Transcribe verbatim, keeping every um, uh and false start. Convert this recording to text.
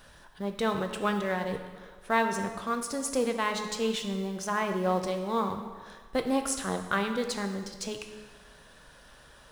And I don't much wonder at it, for I was in a constant state of agitation and anxiety all day long. But next time I am determined to take